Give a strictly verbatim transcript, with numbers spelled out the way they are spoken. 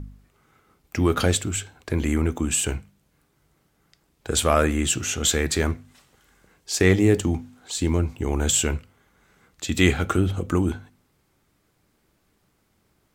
Du er Kristus, den levende Guds søn. Der svarede Jesus og sagde til ham, salig er du, Simon, Jonas' søn, til det har kød og blod